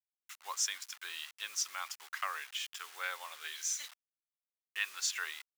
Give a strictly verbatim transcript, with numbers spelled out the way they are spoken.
what seems to be insurmountable courage to wear one of these in the street